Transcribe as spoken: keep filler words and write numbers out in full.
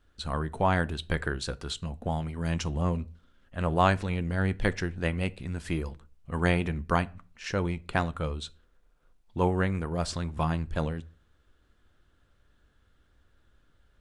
are required as pickers at the Snoqualmie Ranch alone, and a lively and merry picture they make in the field, arrayed in bright, showy calicos, lowering the rustling vine pillars